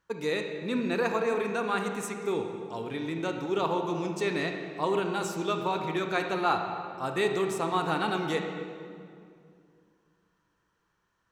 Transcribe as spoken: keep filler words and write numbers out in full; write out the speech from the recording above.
ಬಗ್ಗೆ ನಿಮ್ ನೆರೆಹೊರೆಯವರಿಂದ ಮಾಹಿತಿ ಸಿಕ್ತು. ಅವ್ರಿಲ್ಲಿಂದ ದೂರ ಹೋಗೋ ಮುಂಚೆನೆ ಅವ್ರನ್ನ ಸುಲಭವಾಗಿ ಹಿಡಿಯೋಕಾಯ್ತಲ್ಲ, ಅದೇ ದೊಡ್ಡ ಸಮಾಧಾನ ನಮ್ಗೆ.